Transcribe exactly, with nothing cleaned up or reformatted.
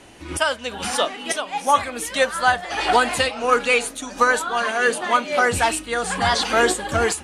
Tell this nigga what's up. What's up? Welcome to Skip's Life. One take, more days, two verse, one hearse, one purse. I steal, snatch, verse, and curse.